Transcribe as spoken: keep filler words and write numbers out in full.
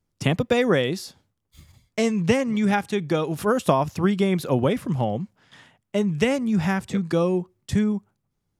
Tampa Bay Rays, and then you have to go, first off, three games away from home, and then you have to yep. go to